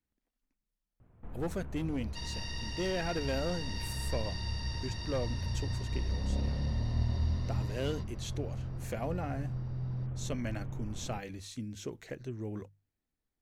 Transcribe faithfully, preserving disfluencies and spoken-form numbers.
Og hvorfor er det nu interessant? Det har det været for Østblokken af to forskellige årsager. Der har været et stort færgeleje, som man har kunnet sejle sine såkaldte roll